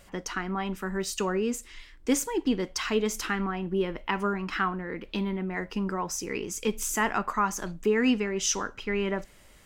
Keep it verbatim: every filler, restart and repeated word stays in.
the timeline for her stories, this might be the tightest timeline we have ever encountered in an American Girl series. It's set across a very, very short period of